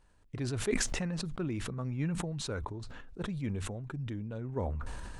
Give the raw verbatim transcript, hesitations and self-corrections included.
It is a fixed tenet of belief among uniform circles that a uniform can do no wrong.